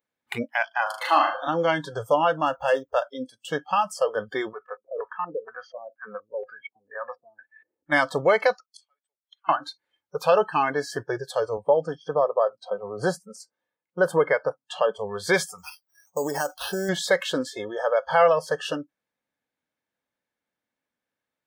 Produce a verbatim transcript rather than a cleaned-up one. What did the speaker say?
looking at our code. And I'm going to divide my paper into two parts. So I'm going to deal with the total current on the side and the voltage on the other side. Now, to work out the total current, the total current is simply the total voltage divided by the total resistance. Let's work out the total resistance. Well, we have two sections here. We have our parallel section